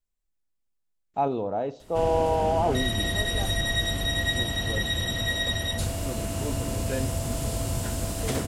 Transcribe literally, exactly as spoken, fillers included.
Allora, e sto a undici. Ok.